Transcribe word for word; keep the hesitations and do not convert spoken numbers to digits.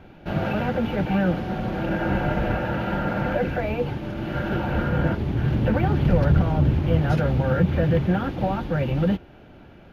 What happened to your parents? They're afraid. The real store called In Other Words says it's not cooperating with a